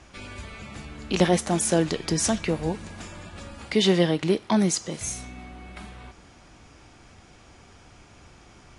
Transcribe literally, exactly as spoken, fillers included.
Il reste un solde de cinq euros que je vais régler en espèces.